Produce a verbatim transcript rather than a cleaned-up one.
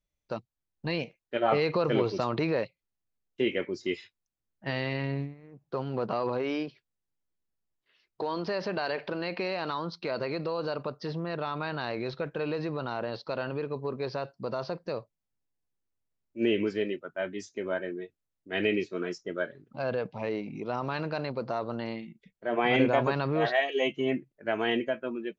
तो नहीं, चलो आप, एक और चलो पूछता हूँ, पूछो। ठीक है। ठीक है, पूछिए। ए, तुम बताओ भाई, कौन से ऐसे डायरेक्टर ने के अनाउंस किया था कि दो हज़ार पच्चीस में रामायण आएगी, उसका ट्रिलॉजी बना रहे हैं उसका रणबीर कपूर के साथ, बता सकते हो? नहीं, मुझे नहीं पता अभी इसके बारे में। मैंने नहीं सुना इसके बारे में। अरे भाई, रामायण का नहीं पता आपने? अरे रामायण का तो रामायण अभी पता उस है, लेकिन रामायण का तो मुझे